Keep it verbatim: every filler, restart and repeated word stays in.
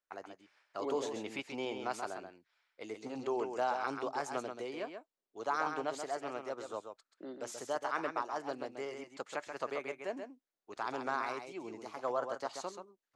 على دي. لو تقصد ان في اتنين مثلا الاتنين دول ده عنده ازمه ماديه وده عنده نفس الازمه الماديه بالظبط، بس ده اتعامل مع الازمه الماديه دي بشكل طبيعي جدا وتعامل معاها عادي، وان دي حاجه وارده تحصل